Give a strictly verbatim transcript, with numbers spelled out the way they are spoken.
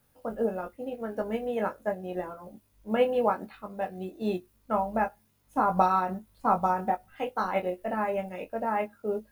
คนอื่นแล้วพี่นิดมันจะไม่มีหลังจากนี้แล้วน้องไม่มีวันทำแบบนี้อีกน้องแบบสาบานสาบานแบบให้ตายเลยก็ได้ยังไงก็ได้คือ